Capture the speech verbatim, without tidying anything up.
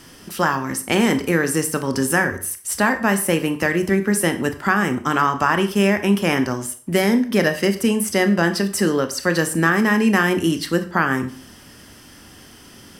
flowers, and irresistible desserts. Start by saving thirty-three percent with Prime on all body care and candles. Then get a fifteen stem bunch of tulips for just nine ninety-nine each with Prime.